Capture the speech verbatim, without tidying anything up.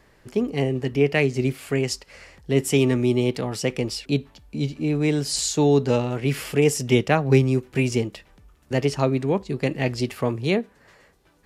thing, and the data is refreshed, let's say in a minute or seconds. It, it, it will show the refreshed data when you present. That is how it works. You can exit from here.